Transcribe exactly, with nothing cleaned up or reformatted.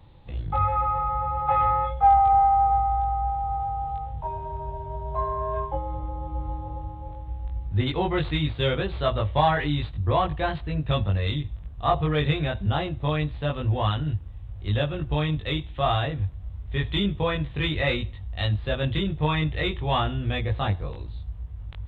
The overseas service of the Far East Broadcasting Company, operating at nine point seven one, eleven point eight five, fifteen point three eight, and seventeen point eight one megacycles.